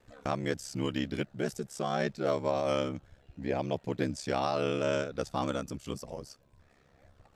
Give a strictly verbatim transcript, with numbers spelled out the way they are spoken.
Wir haben jetzt nur die drittbeste Zeit, aber wir haben noch Potenzial, das fahren wir dann zum Schluss aus.